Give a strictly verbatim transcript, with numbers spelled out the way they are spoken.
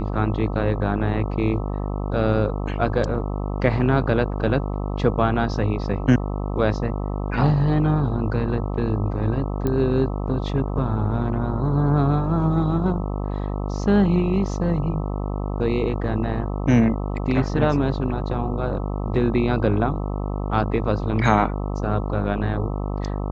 रजनीकांत जी का एक गाना है कि आ, अगर कहना गलत गलत छुपाना सही सही, वैसे कहना गलत गलत तो छुपाना सही सही, तो ये एक गाना है। हम्म तीसरा मैं सुनना चाहूंगा दिल दियां गल्लां, आतिफ असलम हाँ साहब का गाना है वो।